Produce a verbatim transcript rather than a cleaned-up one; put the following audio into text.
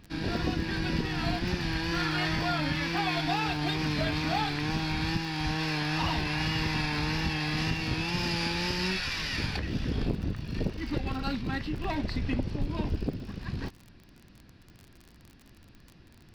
Magic logs, it didn't fall off.